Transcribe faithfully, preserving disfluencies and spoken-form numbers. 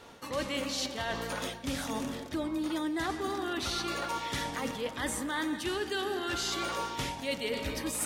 خودش کرد. میخوام دنیا نباشه اگه از من جدا شه، یه دل تو